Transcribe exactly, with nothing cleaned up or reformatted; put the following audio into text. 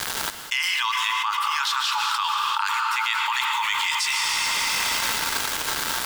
এই রথে পাখি আসার সংখ্যাও আগের থেকে অনেক কমে গিয়েছে।